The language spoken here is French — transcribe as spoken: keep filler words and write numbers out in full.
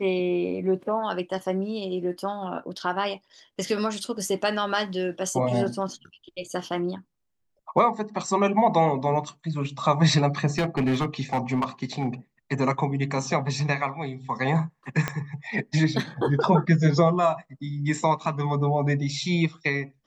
c'est le temps avec ta famille et le temps euh, au travail. Parce que moi, je trouve que c'est pas normal de passer plus de Ouais. temps au travail qu'avec sa famille. Ouais, en fait, personnellement, dans, dans l'entreprise où je travaille, j'ai l'impression que les gens qui font du marketing et de la communication, ben, généralement, ils ne font rien. Je, je- je trouve que ces gens-là, ils sont en train de me demander des chiffres et